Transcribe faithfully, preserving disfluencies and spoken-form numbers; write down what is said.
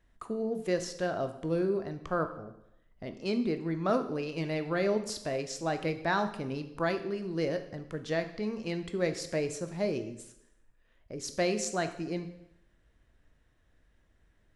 cool vista of blue and purple, and ended remotely in a railed space like a balcony brightly lit and projecting into a space of haze. A space like the in